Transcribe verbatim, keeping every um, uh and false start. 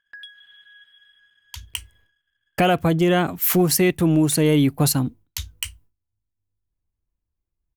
Kala fajira fuu sey to Muusa yahi kosam.